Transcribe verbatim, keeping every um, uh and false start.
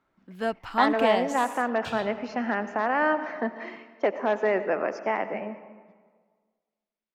The Punkus. رفتم به خانه پیش همسرم که تازه ازدواج کرده ایم.